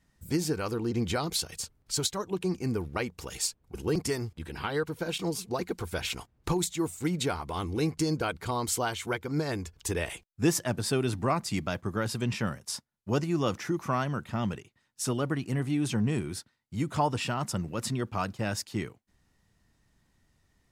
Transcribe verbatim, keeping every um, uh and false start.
Visit other leading job sites. So start looking in the right place. With LinkedIn, you can hire professionals like a professional. Post your free job on linkedin dot com slash recommend today. This episode is brought to you by Progressive Insurance. Whether you love true crime or comedy, celebrity interviews or news, you call the shots on what's in your podcast queue.